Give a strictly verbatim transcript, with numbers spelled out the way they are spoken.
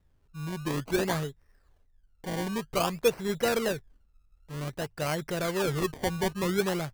मी भेटलो नाही, कारण मी काम तर स्वीकारलंय, पण आता काय करावं हेच समजत नाहीये मला.